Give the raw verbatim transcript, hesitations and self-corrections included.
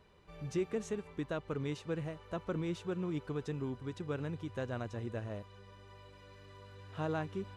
ਜੇਕਰ ਸਿਰਫ ਪਿਤਾ ਪਰਮੇਸ਼ਵਰ ਹੈ ਤਾਂ ਪਰਮੇਸ਼ਵਰ ਨੂੰ ਇਕਵਚਨ ਰੂਪ ਵਿੱਚ ਵਰਣਨ ਕੀਤਾ ਜਾਣਾ ਚਾਹੀਦਾ ਹੈ। ਹਾਲਾਂਕਿ